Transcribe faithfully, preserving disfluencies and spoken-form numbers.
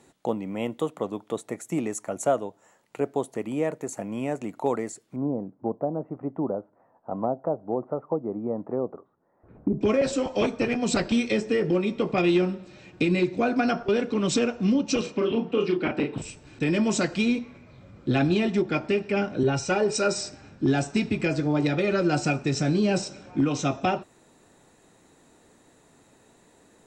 condimentos, productos textiles, calzado, repostería, artesanías, licores, miel, botanas y frituras, hamacas, bolsas, joyería, entre otros. Y por eso hoy tenemos aquí este bonito pabellón en el cual van a poder conocer muchos productos yucatecos. Tenemos aquí la miel yucateca, las salsas, las típicas de guayaberas, las artesanías, los zapatos.